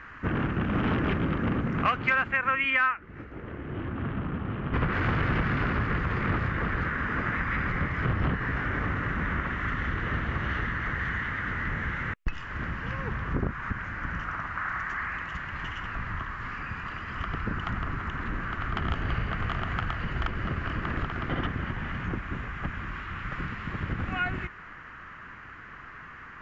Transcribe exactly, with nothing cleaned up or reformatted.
Occhio alla ferrovia!